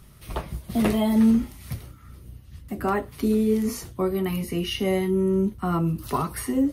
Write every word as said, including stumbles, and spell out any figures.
And then I got these organization um, boxes.